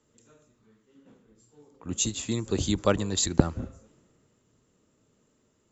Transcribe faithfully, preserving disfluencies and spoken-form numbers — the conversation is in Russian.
включить фильм плохие парни навсегда